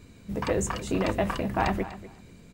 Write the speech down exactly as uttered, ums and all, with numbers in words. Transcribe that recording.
because she knows everything about everything.